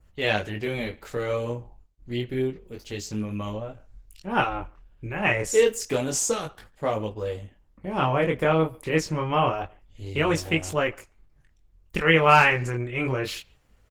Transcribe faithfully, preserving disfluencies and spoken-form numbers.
Yeah, they're doing a Crow reboot with Jason Momoa. Ah, nice. It's gonna suck, probably. Yeah, way to go, Jason Momoa. Yeah. He only speaks like three lines in English.